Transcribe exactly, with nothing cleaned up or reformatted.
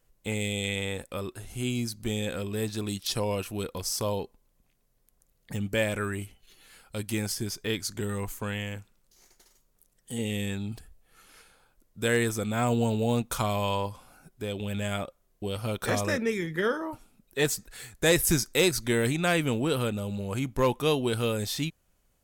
and uh, he's been allegedly charged with assault and battery against his ex-girlfriend. And there is a nine one one call that went out with her calling. That's that nigga girl? It's that's his ex-girl. He not even with her no more. He broke up with her, and she